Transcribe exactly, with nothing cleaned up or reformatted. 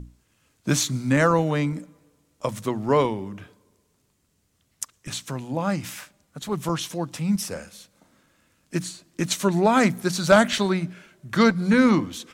This narrowing of the road is for life. That's what verse fourteen says. It's, it's for life. This is actually good news.